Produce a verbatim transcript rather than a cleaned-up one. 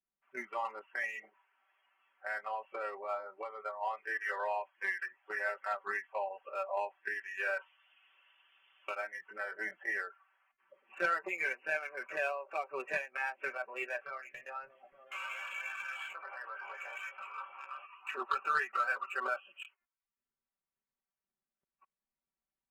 who's on the scene, and also uh, whether they're on duty or off duty. We have not recalled uh, off duty yet, but I need to know who's here. seventeen to seven Hotel, talk to Lieutenant Masters. I believe that's already been done. Trooper three, go ahead with your message.